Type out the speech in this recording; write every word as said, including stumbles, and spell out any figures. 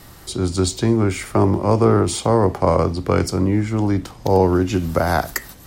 It is distinguished from other sauropods by its unusually tall, rigid back.